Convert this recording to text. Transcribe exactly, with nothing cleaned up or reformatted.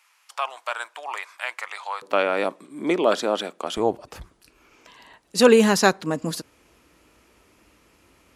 alun perin tuli enkelihoitaja ja millaisia asiakkaasi ovat? Se oli ihan sattuma, että musta